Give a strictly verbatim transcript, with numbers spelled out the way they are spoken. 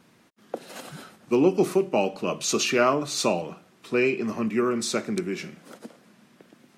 The local football club Social Sol play in the Honduran Second Division.